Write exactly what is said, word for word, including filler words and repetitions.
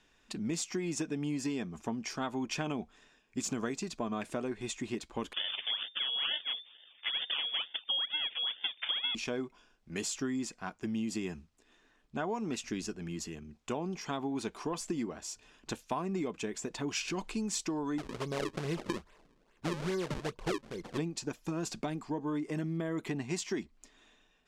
Mysteries at the Museum from Travel Channel. It's narrated by my fellow History Hit podcast show, Mysteries at the Museum. Now on Mysteries at the Museum, Don travels across the U S to find the objects that tell shocking stories of American history. We hear about the portrait linked to the first bank robbery in American history.